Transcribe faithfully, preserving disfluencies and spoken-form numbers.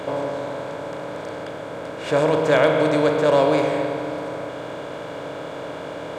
شهر التعبد والتراويح،